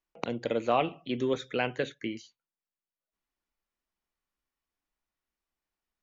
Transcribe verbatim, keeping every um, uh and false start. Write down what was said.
entresòl i dues plantes pis.